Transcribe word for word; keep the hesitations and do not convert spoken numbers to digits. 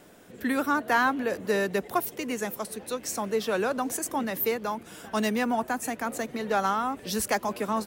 plus rentable de, de profiter des infrastructures qui sont déjà là. Donc, c'est ce qu'on a fait. Donc, on a mis un montant de cinquante-cinq mille dollars jusqu'à concurrence